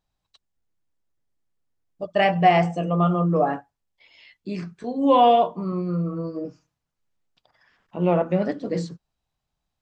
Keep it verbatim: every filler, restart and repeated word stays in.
Potrebbe esserlo, ma non lo è. Il tuo, mm, allora abbiamo detto che so-